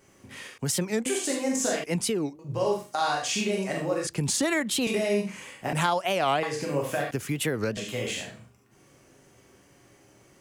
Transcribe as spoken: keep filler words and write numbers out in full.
with some interesting insight into both uh, cheating and what is considered cheating, and how A I is going to affect the future of education.